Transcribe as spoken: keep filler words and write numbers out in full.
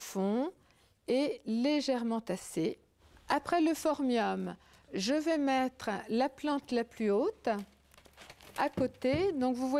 fond et légèrement tassé. Après le formium, je vais mettre la plante la plus haute à côté. Donc vous voyez